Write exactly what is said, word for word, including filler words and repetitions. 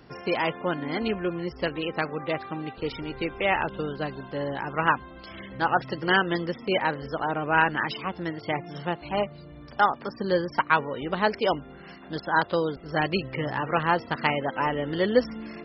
እስቲ አይኮነን ይብሉ ሚኒስትር ዲኤታ ጉዳያት ኮሙኒኬሽን ኢትዮጵያ አቶ ዛግድ አብርሃም نقفتنا من قصي أفز قربان عشحات من ساعة الفتحة أقتصل لسعبو يبهالتي أم مسأتو زاديق أبرهاز تخايد قال مللس